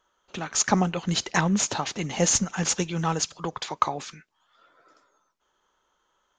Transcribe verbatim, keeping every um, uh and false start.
Lachs kann man doch nicht ernsthaft in Hessen als regionales Produkt verkaufen.